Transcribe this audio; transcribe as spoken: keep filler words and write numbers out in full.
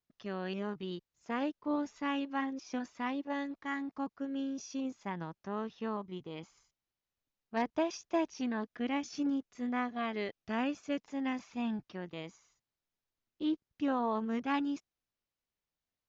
及び最高裁判所裁判官国民審査の投票日です。私たちの暮らしにつながる大切な選挙です。一票を無駄に